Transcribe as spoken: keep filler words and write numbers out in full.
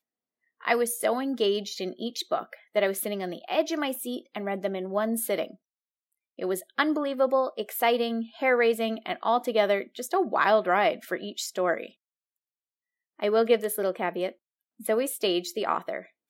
I was so engaged in each book that I was sitting on the edge of my seat and read them in one sitting. It was unbelievable, exciting, hair-raising, and altogether just a wild ride for each story. I will give this little caveat. Zoe Stage, the author,